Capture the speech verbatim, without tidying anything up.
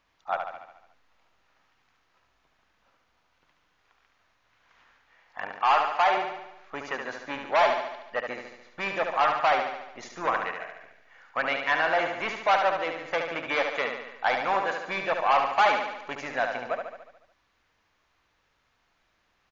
Atman. And R five, which is the speed y, that is speed of R five is two hundred R P M. When I analyze this part of the epicyclic reaction, I know the speed of R five, which is nothing but